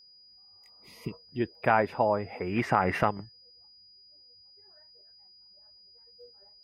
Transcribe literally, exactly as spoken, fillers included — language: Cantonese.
舌月芥菜起晒心